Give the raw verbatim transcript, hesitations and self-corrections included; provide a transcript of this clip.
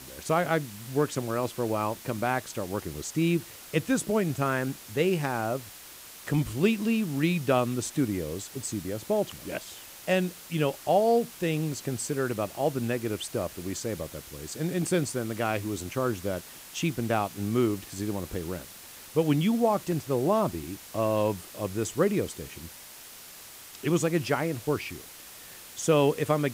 So I, I worked somewhere else for a while, come back, start working with Steve. At this point in time, they have completely redone the studios at C B S Baltimore. Yes. And, you know, all things considered about all the negative stuff that we say about that place, and, and since then, the guy who was in charge of that cheapened out and moved because he didn't want to pay rent. But when you walked into the lobby of, of this radio station, it was like a giant horseshoe. So if I'm a